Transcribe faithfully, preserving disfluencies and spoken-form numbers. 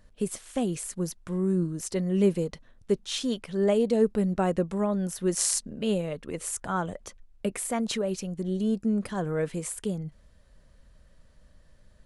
His face was bruised and livid. The cheek laid open by the bronze was smeared with scarlet, accentuating the leaden color of his skin.